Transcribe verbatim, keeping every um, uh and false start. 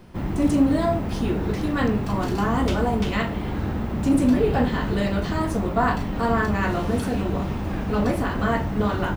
จริงๆเรื่องผิวที่มันอ่อนล้าหรือว่าอะไรเนี้ยจริงๆไม่มีปัญหาเลยเนาะถ้าสมมติว่าตารางงานเราไม่สะดวกเราไม่สามารถนอนหลับ